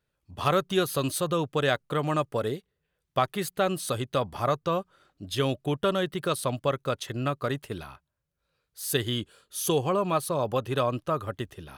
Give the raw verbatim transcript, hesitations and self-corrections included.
ଭାରତୀୟ ସଂସଦ ଉପରେ ଆକ୍ରମଣ ପରେ ପାକିସ୍ତାନ ସହିତ ଭାରତ ଯେଉଁ କୂଟନୈତିକ ସମ୍ପର୍କ ଛିନ୍ନ କରିଥିଲା, ସେହି ଷୋହଳ ମାସ ଅବଧିର ଅନ୍ତ ଘଟିଥିଲା ।